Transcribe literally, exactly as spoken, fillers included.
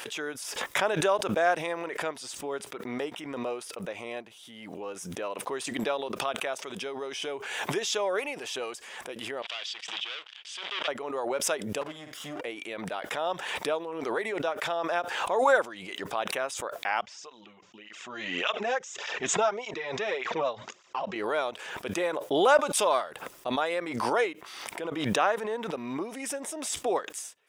Richards kind of dealt a bad hand when it comes to sports, but making the most of the hand he was dealt. Of course, you can download the podcast for The Joe Rose Show, this show, or any of the shows that you hear on five sixty Joe, simply by going to our website, W Q A M dot com, downloading the radio dot com app, or wherever you get your podcasts for absolutely free. Up next, it's not me, Dan Day. Well, I'll be around, but Dan Le Batard, a Miami great, going to be diving into the movies and some sports